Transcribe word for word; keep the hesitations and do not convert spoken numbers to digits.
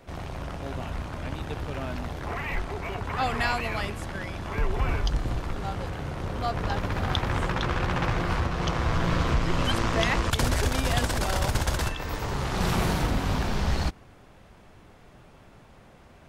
Hold on. I need to put on... Oh, now the light's green. Love it. Love that. You can just back into me as well.